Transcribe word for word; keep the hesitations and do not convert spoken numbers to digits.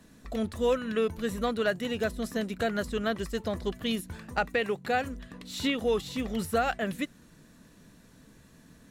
Contrôle, le président de la délégation syndicale nationale de cette entreprise appelle au calme. Chiro Chirouza invite